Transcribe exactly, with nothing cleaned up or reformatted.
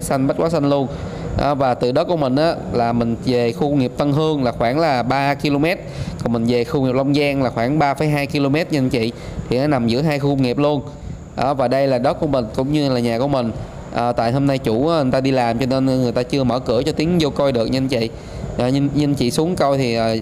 xanh Bách Hóa Xanh luôn. Đó, và từ đó của mình á, là mình về khu công nghiệp Tân Hương là khoảng là ba ki lô mét, còn mình về khu công nghiệp Long Giang là khoảng ba phẩy hai ki lô mét nha anh chị, thì nó nằm giữa hai khu công nghiệp luôn. Đó, và đây là đất của mình cũng như là nhà của mình. À, tại hôm nay chủ người ta đi làm cho nên người ta chưa mở cửa cho Tiến vô coi được nha anh chị. À, nhìn, nhìn chị xuống coi thì